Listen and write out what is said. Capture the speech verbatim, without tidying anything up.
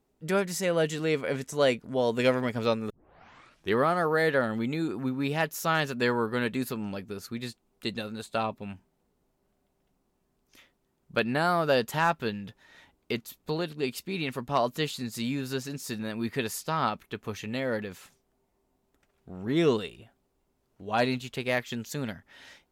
do I have to say allegedly if, if it's like, well, the government comes on, the, they were on our radar and we knew, we, we had signs that they were going to do something like this. We just did nothing to stop them. But now that it's happened, it's politically expedient for politicians to use this incident that we could have stopped to push a narrative. Really? Why didn't you take action sooner?